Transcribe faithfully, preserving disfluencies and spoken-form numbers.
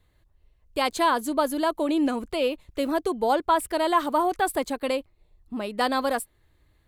त्याच्या आजूबाजूला कोणी नव्हते तेव्हा तू बॉल पास करायला हवा होतास त्याच्याकडे. मैदानावर अस